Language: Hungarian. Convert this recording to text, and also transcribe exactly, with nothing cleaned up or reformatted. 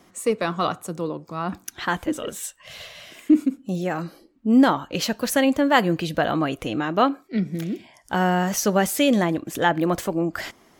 Szépen haladsz a dologgal. Hát ez az. Ja. Na, és akkor szerintem vágjunk is bele a mai témába. Uh-huh. Uh, szóval szénlábnyomot fogunk